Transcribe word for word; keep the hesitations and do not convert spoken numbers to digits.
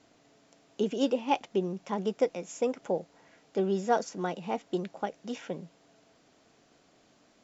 if IT had been targeted at Singapore the results might have been quite different